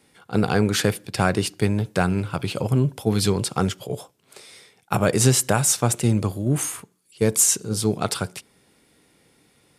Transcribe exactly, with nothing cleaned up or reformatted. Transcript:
an einem Geschäft beteiligt bin, dann habe ich auch einen Provisionsanspruch. Aber ist es das, was den Beruf jetzt so attraktiv